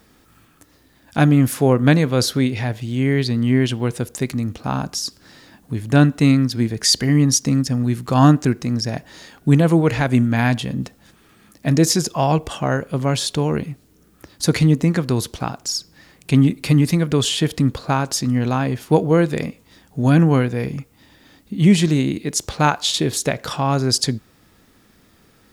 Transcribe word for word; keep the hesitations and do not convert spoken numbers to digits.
I mean, for many of us, we have years and years worth of thickening plots. We've done things, we've experienced things, and we've gone through things that we never would have imagined. And this is all part of our story. So can you think of those plots? Can you can you think of those shifting plots in your life? What were they? When were they? Usually it's plot shifts that cause us to